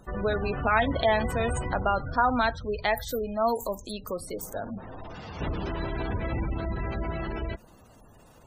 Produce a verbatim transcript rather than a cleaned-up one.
where we find answers about how much we actually know of the ecosystem.